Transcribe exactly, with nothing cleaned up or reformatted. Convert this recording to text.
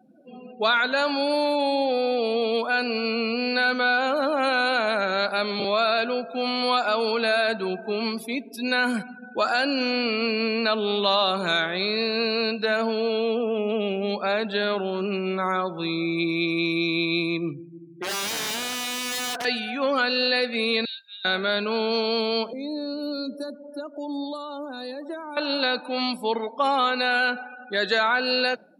واعلموا أنما أموالكم وأولادكم فتنة وأن الله عنده أجر عظيم. يا أيها الذين آمنوا إن تتقوا الله يجعل لكم فرقانا يجعل لكم